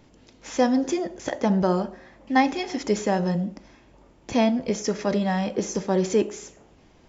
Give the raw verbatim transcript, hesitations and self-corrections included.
seventeen September nineteen fifty seven ten is to forty nine is to forty six